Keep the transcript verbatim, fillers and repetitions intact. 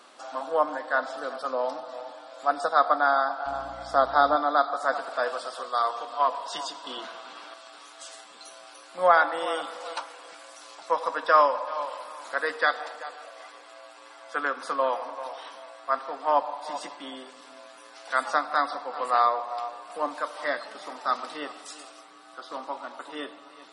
มาร่วมในการเฉลิมฉลองวันสถาปนาสาธารณรัฐประชาธิปไตยประชาชนลาวครบรอบสี่สิบปีเมื่อวานนี้พวกข้าพเจ้าก็ได้จัดเฉลิมฉลองวันครบรอบสี่สิบปีการสร้างตั้งสปปลาวร่วมกับแขกกระทรวงต่างประเทศกระทรวงป้องกันประเทศ